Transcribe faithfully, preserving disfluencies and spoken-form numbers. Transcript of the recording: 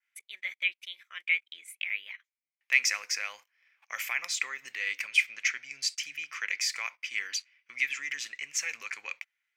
in the thirteen hundred East area. Thanks, Alex L. Our final story of the day comes from the Tribune's T V critic Scott Pearce, who gives readers an inside look at what